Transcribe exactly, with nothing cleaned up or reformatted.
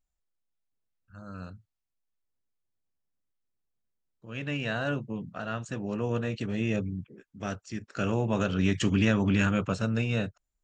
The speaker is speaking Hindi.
हाँ। कोई नहीं यार, वो आराम से बोलो उन्हें कि भाई अब बातचीत करो, मगर ये चुगलियां वुगलियां हमें पसंद नहीं है।